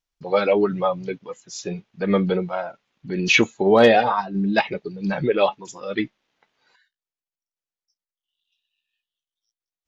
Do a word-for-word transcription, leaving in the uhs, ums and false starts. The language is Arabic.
بغير أول ما بنكبر في السن دايما بنبقى بنشوف هواية أعلى من اللي احنا كنا بنعملها واحنا صغيرين.